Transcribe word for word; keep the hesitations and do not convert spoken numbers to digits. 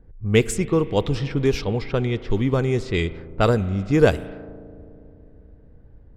মেক্সিকোর পথশিশুদের সমস্যা নিয়ে ছবি বানিয়েছে তারা নিজেরাই।